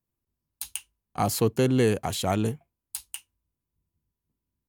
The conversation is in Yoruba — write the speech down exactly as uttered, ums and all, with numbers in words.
Àsọtẹ́lẹ̀ àṣálẹ́.